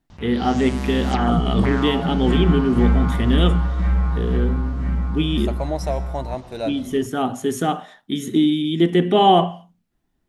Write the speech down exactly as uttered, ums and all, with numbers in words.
Et avec euh, Ruben Amorim, le nouveau entraîneur, euh, oui, Ça commence à reprendre un peu la oui, vie. c'est ça, c'est ça. Il n'était pas